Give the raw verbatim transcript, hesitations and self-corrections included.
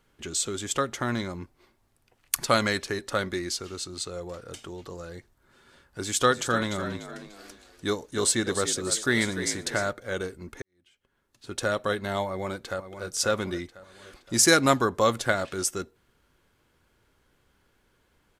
So as you start turning them, time A, time B, so this is uh, what, a dual delay. As you start, as you turning, start turning them, turning you'll you'll see the rest see the of the screen, and you see tap, edit, and page. So tap right now, I want it tap want at seventy. Tap, you see that number above tap is the